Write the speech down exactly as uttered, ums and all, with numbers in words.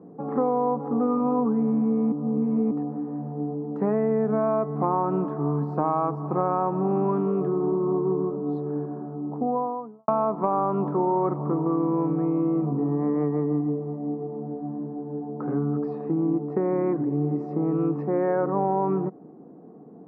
Profluit terra pontus astra mundus, quo lavantur flumine. Crux fidelis inter omnes